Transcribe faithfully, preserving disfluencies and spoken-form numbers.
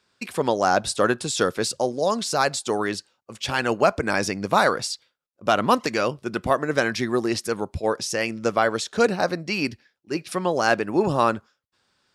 leak from a lab started to surface alongside stories of China weaponizing the virus. About a month ago, the Department of Energy released a report saying the virus could have indeed leaked from a lab in Wuhan,